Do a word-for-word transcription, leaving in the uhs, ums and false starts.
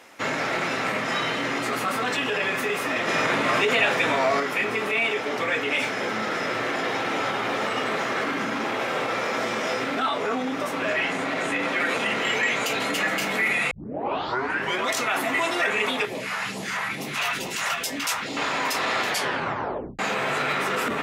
さすが順序レベルスリーですね。出てなくても全然全員力衰えてね。なあ、俺も思ったそれ。もっとな、せんポイントぐらい触れていいとこ。